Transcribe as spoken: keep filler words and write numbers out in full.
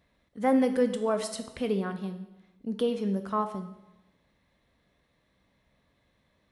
Then the good dwarfs took pity on him and gave him the coffin.